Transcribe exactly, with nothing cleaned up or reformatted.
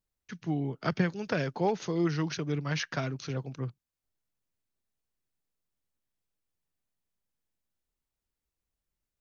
Tipo, a pergunta é, qual foi o jogo de tabuleiro mais caro que você já comprou?